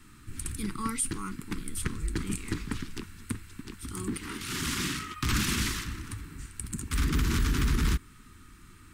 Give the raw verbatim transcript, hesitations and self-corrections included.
And our spawn point is over there. So, okay.